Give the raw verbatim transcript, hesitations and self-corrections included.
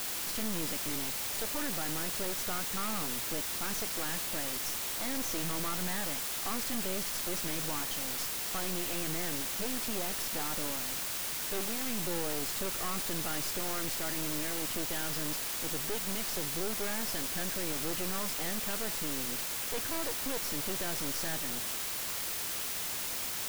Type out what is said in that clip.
Music unit, supported by my plates dot com with classic black plates and C-Home Automatic, Austin-based Swiss-made watches. Find the A M M K T X dot org. The Weary Boys took Austin by storm starting in the early two thousands with a big mix of bluegrass and country originals and cover tunes. They called it quits in two thousand seven.